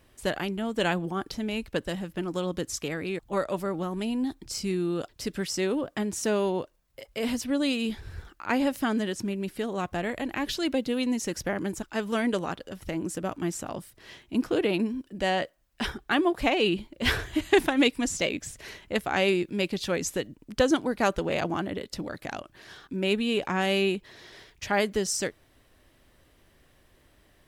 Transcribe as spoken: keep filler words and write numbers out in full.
that I know that I want to make, but that have been a little bit scary or overwhelming to to pursue. And so it has really, I have found that it's made me feel a lot better. And actually by doing these experiments, I've learned a lot of things about myself, including that I'm okay if I make mistakes, if I make a choice that doesn't work out the way I wanted it to work out. Maybe I tried this certain